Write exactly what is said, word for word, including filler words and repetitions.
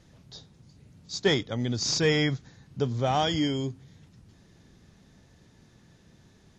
state. I'm going to save the value